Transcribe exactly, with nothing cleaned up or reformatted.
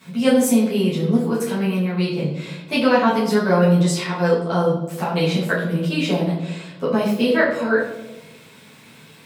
Be on the same page and look at what's coming in your week and think about how things are going and just have a, a foundation for communication. But my favorite part